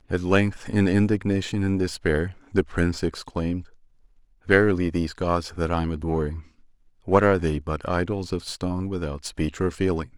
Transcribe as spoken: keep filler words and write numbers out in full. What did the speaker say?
At length, in indignation and despair, the prince exclaimed, "Verily these gods that I am adoring, what are they but idols of stone without speech or feeling?